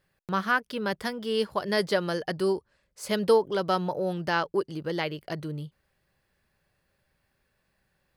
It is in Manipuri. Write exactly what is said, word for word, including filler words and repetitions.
ꯃꯍꯥꯛꯀꯤ ꯃꯊꯪꯒꯤ ꯍꯣꯠꯅꯖꯃꯜ ꯑꯗꯨ ꯁꯦꯝꯗꯣꯛꯂꯕ ꯃꯑꯣꯡꯗ ꯎꯠꯂꯤꯕ ꯂꯥꯏꯔꯤꯛ ꯑꯗꯨꯅꯤ ꯫